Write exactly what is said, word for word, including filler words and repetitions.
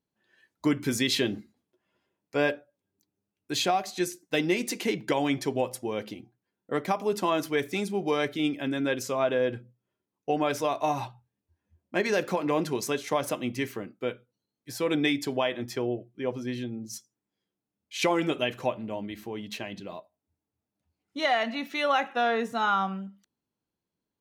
good position. But the Sharks just, they need to keep going to what's working. There are a couple of times where things were working and then they decided almost like, oh, maybe they've cottoned on to us. Let's try something different. But you sort of need to wait until the opposition's shown that they've cottoned on before you change it up. Yeah, and do you feel like those um,